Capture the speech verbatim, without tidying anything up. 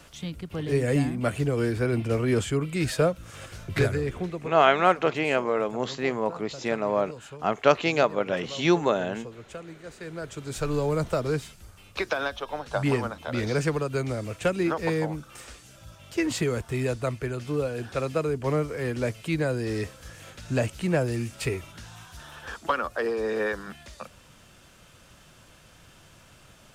Sí, qué polémica. Eh, ahí imagino que debe ser Entre Ríos y Urquiza. Claro. No, I'm not talking about a Muslim or Christian or what. I'm talking about a human. Charlie, ¿qué haces? Nacho te saluda, buenas tardes. ¿Qué tal, Nacho? ¿Cómo estás? Bien, muy buenas tardes. Bien, gracias por atendernos. Charlie, no, eh, ¿quién lleva esta idea tan pelotuda de tratar de poner eh, la esquina de la esquina del Che? Bueno, eh...